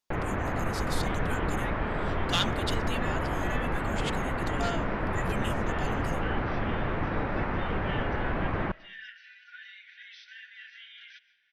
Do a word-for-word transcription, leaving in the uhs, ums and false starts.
Celebrate करें। काम के चलते हुए आज हमारा भी, भी कोशिश करें कि थोड़ा कोविड नियम का पालन करें।